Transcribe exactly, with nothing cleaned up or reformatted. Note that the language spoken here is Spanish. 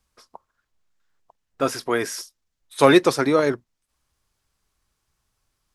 Entonces, pues, solito salió el